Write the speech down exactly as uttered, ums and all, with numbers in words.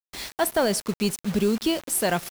Осталось купить брюки, сарафан